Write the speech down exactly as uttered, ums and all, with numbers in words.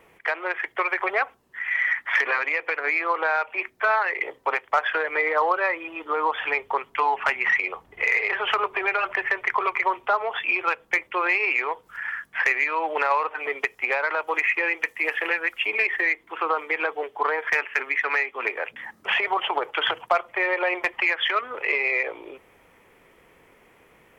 en el sector de Coñap. Se le habría perdido la pista eh, por espacio de media hora y luego se le encontró fallecido. Eh, esos son los primeros antecedentes con los que contamos, y respecto de ello se dio una orden de investigar a la Policía de Investigaciones de Chile y se dispuso también la concurrencia del Servicio Médico Legal. Sí, por supuesto, eso es parte de la investigación. Eh,